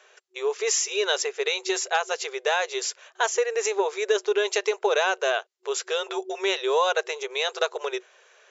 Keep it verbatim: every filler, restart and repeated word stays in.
e oficinas referentes às atividades a serem desenvolvidas durante a temporada, buscando o melhor atendimento da comunidade.